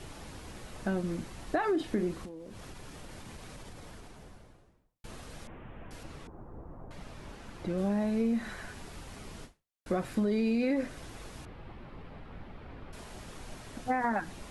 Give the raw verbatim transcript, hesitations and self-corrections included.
Um, that was pretty cool. Do I roughly? Yeah,